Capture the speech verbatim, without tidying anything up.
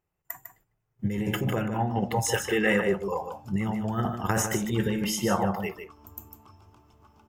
Mais les troupes allemandes ont encerclé l'aéroport. Néanmoins, Rastelli réussit à rentrer.